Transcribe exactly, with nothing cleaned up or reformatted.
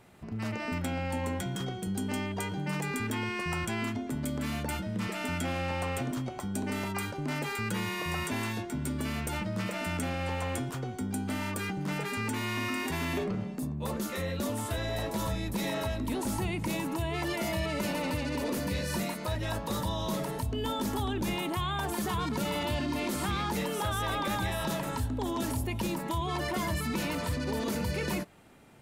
Porque lo sé muy bien, yo sé que duele, porque si falla tu amor no volverás a verme jamás. Si piensas engañar, pues te equivocas bien, porque te